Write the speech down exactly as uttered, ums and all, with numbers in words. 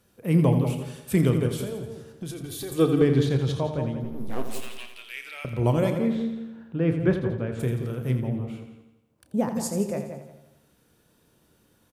eenbanders vind ik dat best veel. Dus het besef dat de wederzeggenschap en die ja, belangrijk is, leeft best wel bij veel eenbanders. Ja, zeker.